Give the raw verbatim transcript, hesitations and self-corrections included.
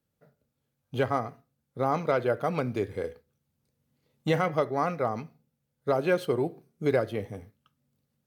جہاں رام راجا کا مندر ہے۔ یہاں بھگوان رام راجا سوروپ وراجے ہیں۔